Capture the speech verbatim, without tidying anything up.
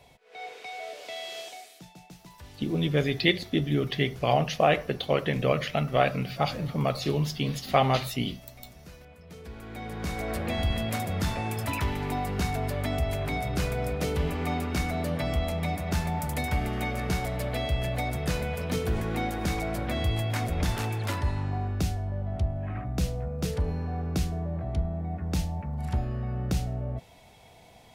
Die Universitätsbibliothek Braunschweig betreut den deutschlandweiten Fachinformationsdienst Pharmazie.